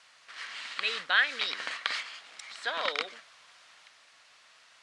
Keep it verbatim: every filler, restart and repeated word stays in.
made by me. So